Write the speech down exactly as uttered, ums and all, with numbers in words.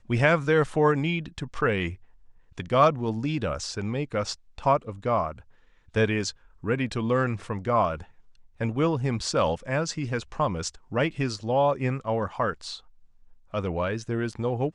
We have therefore need to pray that God will lead us and make us taught of God, that is, ready to learn from God, and will himself, as he has promised, write his law in our hearts. Otherwise there is no hope